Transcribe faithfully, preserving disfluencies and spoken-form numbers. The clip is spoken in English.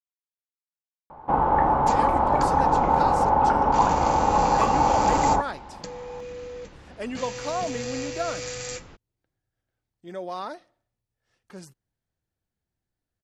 Every person that you gossip to, and you're going to make it right. And you're going to call me when you're done. You know why? Because